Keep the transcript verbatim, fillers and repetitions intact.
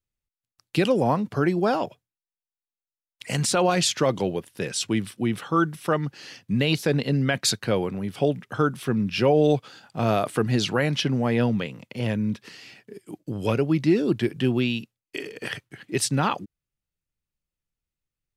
get along pretty well. And so I struggle with this. We've we've heard from Nathan in Mexico, and we've hold, heard from Joel uh, from his ranch in Wyoming. And what do we do? Do, do we? It's not